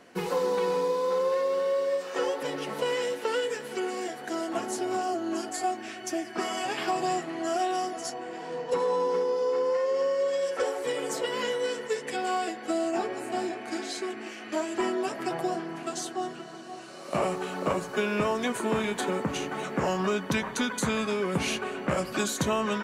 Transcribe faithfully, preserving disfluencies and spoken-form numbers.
I've been longing for your touch. I'm addicted to the rush at this time.